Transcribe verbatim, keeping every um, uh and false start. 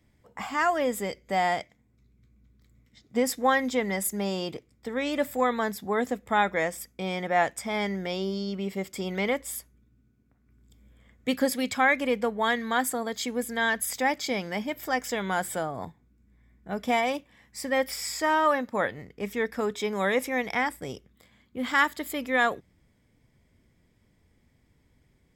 how is it that this one gymnast made three to four months worth of progress in about ten, maybe fifteen minutes? Because we targeted the one muscle that she was not stretching, the hip flexor muscle. Okay? So that's so important if you're coaching or if you're an athlete. You have to figure out